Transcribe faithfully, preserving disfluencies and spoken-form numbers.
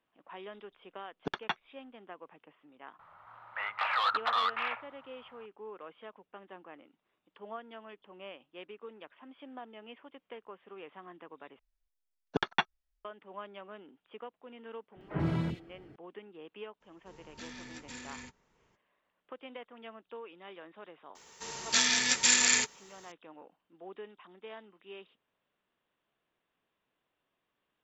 관련 조치가 즉각 시행된다고 밝혔습니다. 이와 관련해 세르게이 쇼이구 러시아 국방장관은 동원령을 통해 예비군 약 삼십만 명이 소집될 것으로 예상한다고 말했습니다. 이번 동원령은 직업군인으로 복무할 수 있는 모든 예비역 병사들에게 적용됩니다. 푸틴 대통령은 또 이날 연설에서 서방이 직면할 경우 모든 방대한 무기의